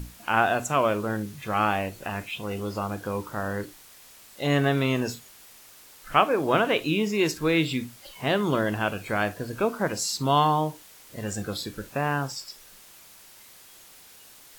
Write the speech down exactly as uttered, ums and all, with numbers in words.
I, that's how I learned to drive, actually, was on a go-kart. And, I mean, it's probably one of the easiest ways you can learn how to drive, because a go-kart is small, it doesn't go super fast.